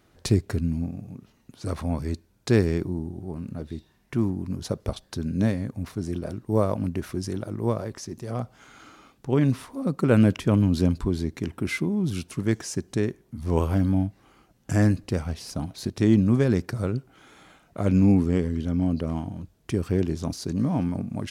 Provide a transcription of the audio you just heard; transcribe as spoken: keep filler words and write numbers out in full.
que nous avons été, où on avait tout, nous appartenait, on faisait la loi, on défaisait la loi, et cetera. Pour une fois que la nature nous imposait quelque chose, je trouvais que c'était vraiment intéressant. C'était une nouvelle école, à nous évidemment d'en tirer les enseignements. Moi,